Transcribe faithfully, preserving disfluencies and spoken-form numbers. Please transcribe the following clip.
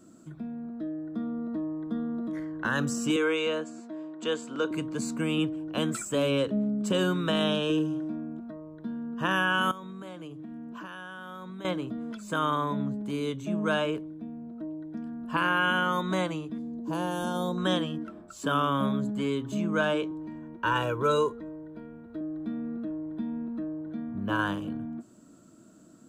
I'm serious, just look at the screen and say it to me. How many, how many songs did you write? How many, how many songs did you write? I wrote nine.